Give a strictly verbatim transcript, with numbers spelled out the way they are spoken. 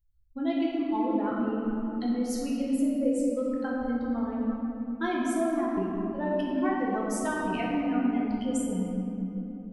When I get them all about me, and their sweet innocent faces look up into mine, I am so happy that I can hardly help stopping every now and then to kiss them.